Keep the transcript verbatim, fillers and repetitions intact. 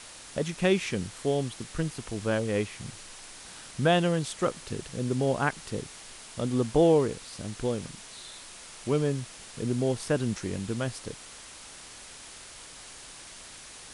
Education forms the principal variation. Men are instructed in the more active and laborious employments, women in the more sedentary and domestic.